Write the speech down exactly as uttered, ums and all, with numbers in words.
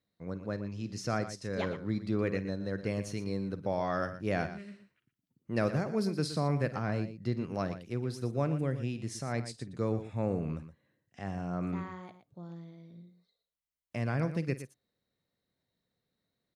when when he decides to yeah. redo it, and then they're dancing in the bar. Yeah. Mm-hmm. No, that wasn't the song that I didn't like. It was the one where he decides to go home. Um, that was... And I don't think that's...